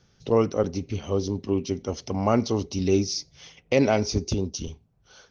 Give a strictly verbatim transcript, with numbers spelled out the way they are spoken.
stalled R D P housing project after months of delays and uncertainty.